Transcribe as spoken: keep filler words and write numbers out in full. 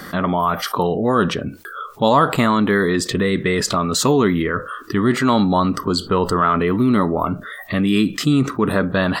etymological origin. While our calendar is today based on the solar year, the original month was built around a lunar one, and the eighteenth would have been